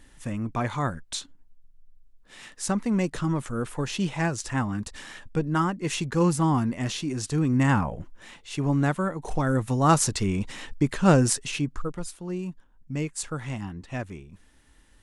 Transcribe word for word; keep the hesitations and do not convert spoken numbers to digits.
thing by heart. Something may come of her, for she has talent, but not if she goes on as she is doing now. She will never acquire velocity because she purposefully makes her hand heavy.